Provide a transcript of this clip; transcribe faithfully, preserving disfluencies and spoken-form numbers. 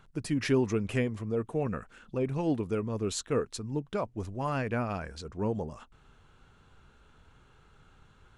The two children came from their corner, laid hold of their mother's skirts, and looked up with wide eyes at Romola.